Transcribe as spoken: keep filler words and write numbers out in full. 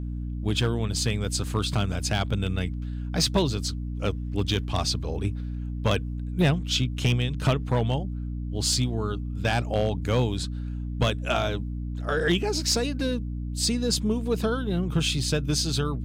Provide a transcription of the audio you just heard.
which everyone is saying that's the first time that's happened, and I, I suppose it's a legit possibility. But, you know, she came in, cut a promo. We'll see where that all goes. But uh, are, are you guys excited to see this move with her? You know, because she said this is her